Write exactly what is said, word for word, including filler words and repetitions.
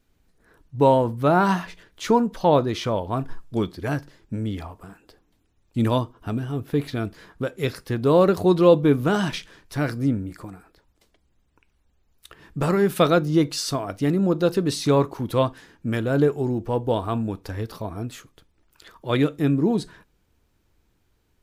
با وحش چون پادشاهان قدرت می‌یابند. اینها همه هم فکرند و اقتدار خود را به وحش تقدیم می‌کنند. برای فقط یک ساعت، یعنی مدت بسیار کوتاه، ملل اروپا با هم متحد خواهند شد. آیا امروز